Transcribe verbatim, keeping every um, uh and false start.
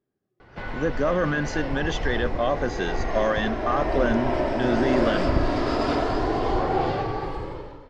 The government's administrative offices are in Auckland, New Zealand.